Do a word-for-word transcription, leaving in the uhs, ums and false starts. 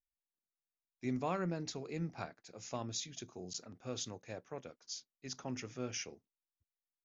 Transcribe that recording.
The environmental impact of pharmaceuticals and personal care products is controversial.